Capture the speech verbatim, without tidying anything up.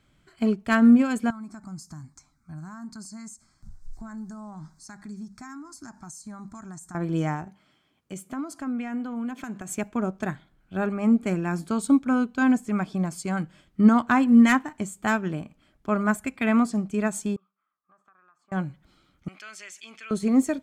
el cambio es la única constante, ¿verdad? Entonces, cuando sacrificamos la pasión por la estabilidad, estamos cambiando una fantasía por otra. Realmente, las dos son producto de nuestra imaginación. No hay nada estable, por más que queremos sentir así nuestra relación. Entonces, introducir incertidumbre